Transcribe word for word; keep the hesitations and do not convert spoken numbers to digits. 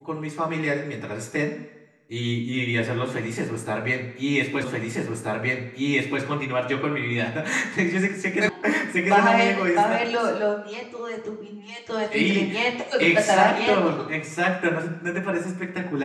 con mis familiares mientras estén y, y hacerlos felices o estar bien y después felices o estar bien y después continuar yo con mi vida. Yo sé, sé que, sé que vas a ver, vas a ver los, los nietos de tus bisnietos, de tus nietos, de tus tataranietos. Exacto, exacto, ¿No, ¿no te parece espectacular?